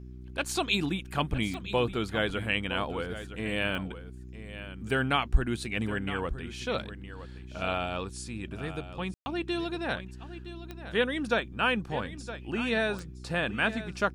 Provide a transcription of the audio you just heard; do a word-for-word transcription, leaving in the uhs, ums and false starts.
that's some elite company some both elite those guys are hanging out with, are hanging and, out with and they're not producing anywhere near what they should. Uh, let's see. Do they have the points? Oh, they do. Look at that. Van Riemsdyk, nine points. Lee has ten. Matthew Tkachuk,